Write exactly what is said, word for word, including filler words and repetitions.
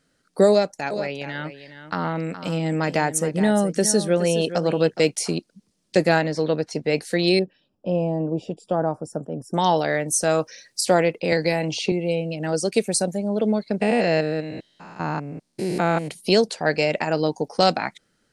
grow up that way, you know? Um, and my dad said, you know, this is really a little bit big to, the gun is a little bit too big for you. And we should start off with something smaller. And so started air gun shooting, and I was looking for something a little more competitive. Um, found Field Target at a local club, actually.